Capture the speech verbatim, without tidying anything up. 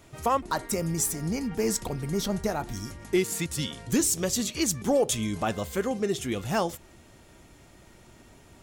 Farm artemisinin-based combination therapy, A C T. This message is brought to you by the Federal Ministry of Health